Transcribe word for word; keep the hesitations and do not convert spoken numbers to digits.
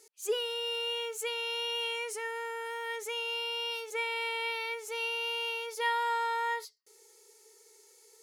Zee, zee, zoo, zee, zee, zee, zee,